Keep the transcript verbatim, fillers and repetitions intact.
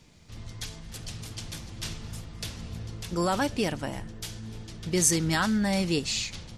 Глава первая. Безымянная вещь.